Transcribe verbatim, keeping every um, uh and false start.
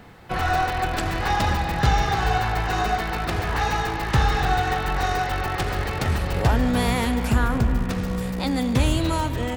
One man come in the name of